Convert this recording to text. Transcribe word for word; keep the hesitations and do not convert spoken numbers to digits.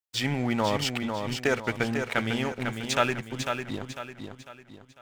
Jim Wynorski interpreta in cameo un ufficiale di polizia.